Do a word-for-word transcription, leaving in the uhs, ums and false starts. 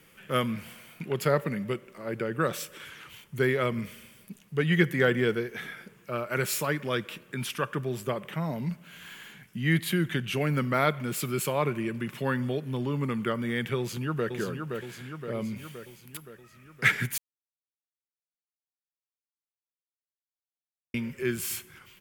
um, what's happening, but I digress. They, um, but you get the idea that uh, at a site like Instructables dot com, you too could join the madness of this oddity and be pouring molten aluminum down the anthills in your backyard. Is